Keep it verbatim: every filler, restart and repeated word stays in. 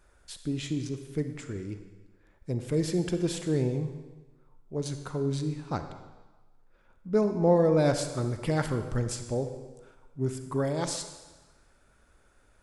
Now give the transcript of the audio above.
species of fig tree, and facing to the stream was a cozy hut, built more or less on the Kaffir principle, with grass